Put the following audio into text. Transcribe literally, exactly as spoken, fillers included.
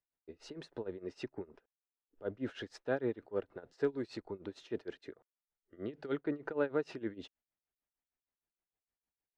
семь с половиной секунд, побивший старый рекорд на целую секунду с четвертью. Не только Николай Васильевич